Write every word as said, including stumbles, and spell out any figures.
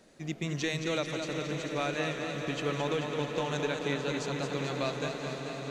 dipingendo la facciata principale, in principal modo il portone della chiesa di Sant'Antonio Abate.